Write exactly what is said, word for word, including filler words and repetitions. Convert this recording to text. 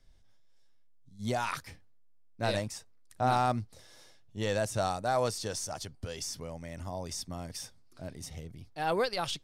Yuck. No, yeah. thanks. Um, yeah, that's uh, that was just such a beast swell, man. Holy smokes. That is heavy. Uh, we're at the Usher